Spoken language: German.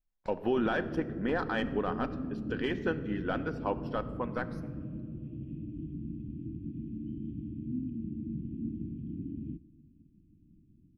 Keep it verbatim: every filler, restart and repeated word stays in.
Obwohl Leipzig mehr Einwohner hat, ist Dresden die Landeshauptstadt von Sachsen.